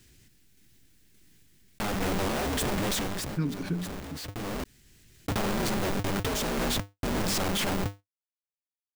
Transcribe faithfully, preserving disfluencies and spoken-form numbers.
Sunshine.